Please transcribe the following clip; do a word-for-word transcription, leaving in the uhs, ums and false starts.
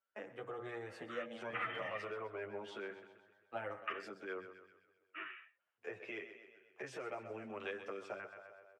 Eh, yo creo que sería mi Son capaces de lo mismo, sí. Claro. Por eso, tío, es que eso era muy molesto, o sea,